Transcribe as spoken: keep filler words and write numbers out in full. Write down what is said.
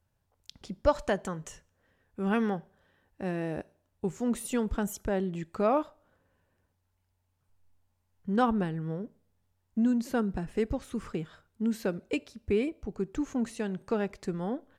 qui portent atteinte vraiment euh, aux fonctions principales du corps, normalement, nous ne sommes pas faits pour souffrir. Nous sommes équipés pour que tout fonctionne correctement